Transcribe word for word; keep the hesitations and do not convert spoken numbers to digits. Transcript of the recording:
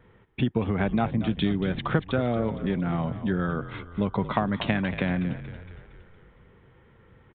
people who had nothing to do with crypto, you know, your local car mechanic and